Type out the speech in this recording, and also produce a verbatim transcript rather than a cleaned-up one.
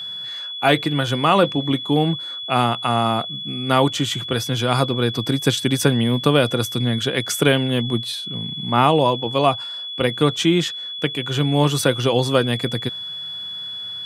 Aj keď máš malé publikum a, a naučíš ich presne, že aha, dobre, je to tridsať štyridsať minútové a teraz to nejak, že extrémne buď málo alebo veľa prekročíš, tak akože môžu sa akože ozvať nejaké také